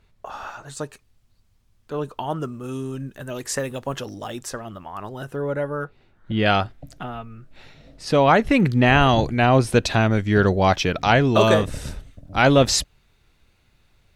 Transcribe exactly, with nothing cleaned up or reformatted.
uh, there's like they're like on the moon and they're like setting a bunch of lights around the monolith or whatever. Yeah. Um. So I think now now's the time of year to watch it. I love okay. I love. Sp-